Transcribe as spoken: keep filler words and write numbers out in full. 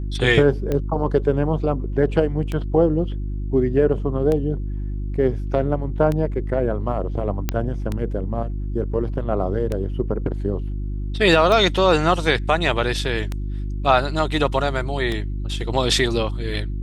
Sí. Entonces es como que tenemos, la, de hecho hay muchos pueblos, Cudillero es uno de ellos, que está en la montaña que cae al mar, o sea, la montaña se mete al mar y el pueblo está en la ladera y es súper precioso. Sí, la verdad que todo el norte de España parece... Ah, no quiero ponerme muy, no sé cómo decirlo, eh,